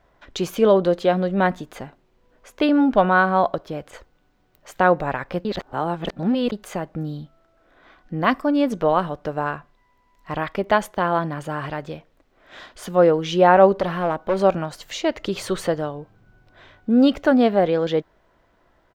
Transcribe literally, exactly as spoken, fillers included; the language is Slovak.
či silou dotiahnuť matice. S tým mu pomáhal otec. Stavba rakety trvala tridsať dní. Nakoniec bola hotová. Raketa stála na záhrade. Svojou žiarou trhala pozornosť všetkých susedov. Nikto neveril, že